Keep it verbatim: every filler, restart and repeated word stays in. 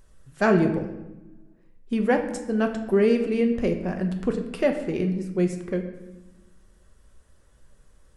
Valuable. He wrapped the nut gravely in paper and put it carefully in his waistcoat.